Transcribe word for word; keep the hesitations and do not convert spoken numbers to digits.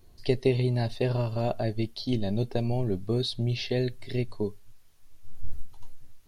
Caterina Ferrara avec qui il a notamment le boss Michel Greco.